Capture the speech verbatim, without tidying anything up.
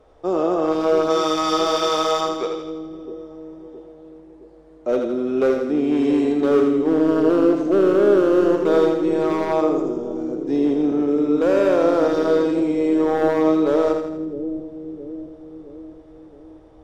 الذين يوفون بعهد الله ولا